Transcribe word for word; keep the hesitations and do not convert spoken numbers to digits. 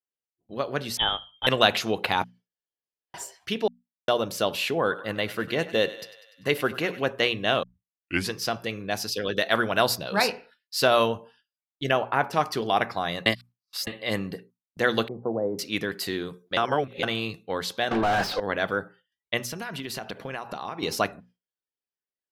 what, what do you say? Intellectual cap. People sell themselves short and they forget that they forget what they know isn't something necessarily that everyone else knows. Right. So, you know, I've talked to a lot of clients and, and they're looking for ways either to make more money or spend less or whatever. And sometimes you just have to point out the obvious, like